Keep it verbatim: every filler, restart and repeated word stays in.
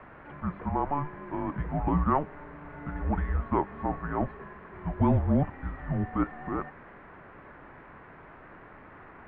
Mama, uh, in your loadout, if you want to use that for something else, the Well Rod is your best bet.